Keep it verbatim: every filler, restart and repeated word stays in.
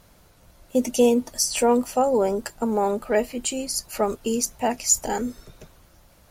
It gained a strong following among refugees from East Pakistan.